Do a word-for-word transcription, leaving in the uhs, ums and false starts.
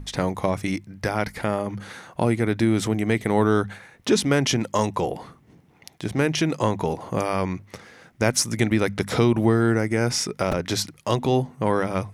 town coffee dot com. All you got to do is when you make an order, just mention Uncle. Just mention Uncle. Um, that's going to be like the code word, I guess. Uh, just Uncle or uh,